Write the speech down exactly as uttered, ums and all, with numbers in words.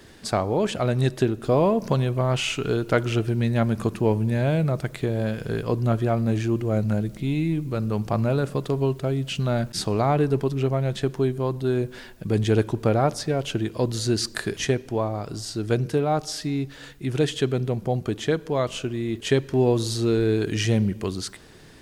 całość, ale nie tylko, ponieważ także wymieniamy kotłownie na takie odnawialne źródła energii. Będą panele fotowoltaiczne, solary do podgrzewania ciepłej wody, będzie rekuperacja, czyli odzysk ciepła z wentylacji i wreszcie będą pompy ciepła, czyli ciepło z ziemi pozyskiwane.